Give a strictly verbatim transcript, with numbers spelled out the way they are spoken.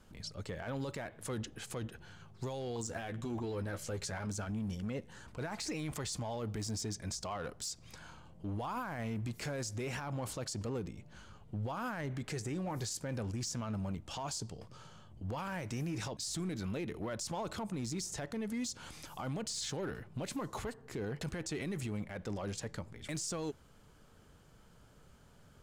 Okay, I don't look at for for roles at Google or Netflix, Amazon, you name it, but actually aim for smaller businesses and startups. Why? Because they have more flexibility. Why? Because they want to spend the least amount of money possible. Why? They need help sooner than later. Where at smaller companies, these tech interviews are much shorter, much more quicker compared to interviewing at the larger tech companies. And so